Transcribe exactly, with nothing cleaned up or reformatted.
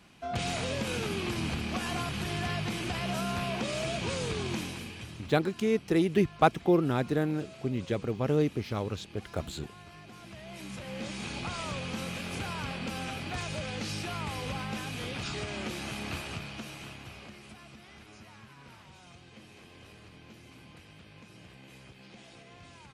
جنگہٕ کہِ ترٛیٚیہِ دۄہہِ پتہٕ کوٚر نادرن کُنہِ جبرٕ ورٲے پشاورس پٮ۪ٹھ قبضہٕ۔